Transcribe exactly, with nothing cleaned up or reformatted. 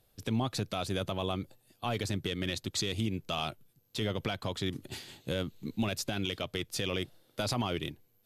sitten maksetaan sitä tavallaan aikaisempien menestyksien hintaa. Chicago Blackhawksin monet Stanley Cupit, siellä oli tämä sama ydin.